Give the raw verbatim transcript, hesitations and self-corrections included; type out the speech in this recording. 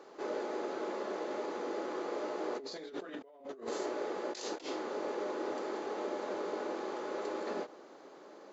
These things are pretty bomb-proof.